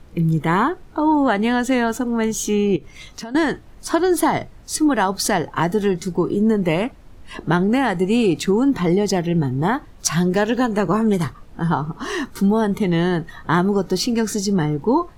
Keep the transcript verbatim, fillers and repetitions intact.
입니다. 어우, 안녕하세요, 성만 씨. 저는 서른 살, 스물아홉 살 아들을 두고 있는데 막내 아들이 좋은 반려자를 만나 장가를 간다고 합니다. 부모한테는 아무것도 신경 쓰지 말고